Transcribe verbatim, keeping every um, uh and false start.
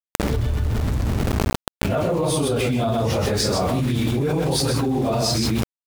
Na provozu začíná pořad, jak se vám líbí, u jeho poslechu vás líbí.